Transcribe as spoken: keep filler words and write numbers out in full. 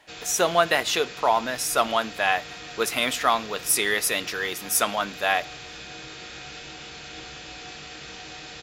someone that showed promise, someone that was hamstrung with serious injuries, and someone that